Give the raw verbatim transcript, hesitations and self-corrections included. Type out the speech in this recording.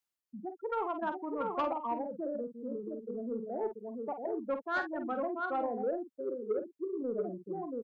जखनो हमरा कोनो बड़ आवश्यक रहै छै तऽ ओहि दुकान में मदद करय लेल